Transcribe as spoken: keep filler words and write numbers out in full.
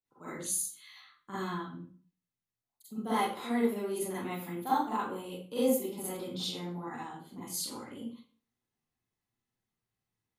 worse. Um, but part of the reason that my friend felt that way is because I didn't share more of my story.